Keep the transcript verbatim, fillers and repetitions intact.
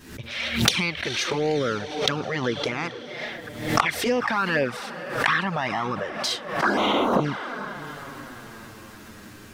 can't control or don't really get, I feel kind of out of my element.